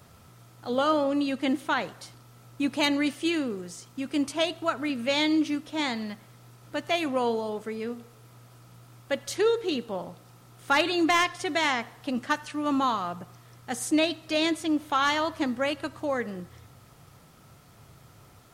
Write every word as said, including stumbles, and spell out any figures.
Alone you can fight, you can refuse, you can take what revenge you can, but they roll over you. But two people, fighting back to back, can cut through a mob. A snake dancing file can break a cordon.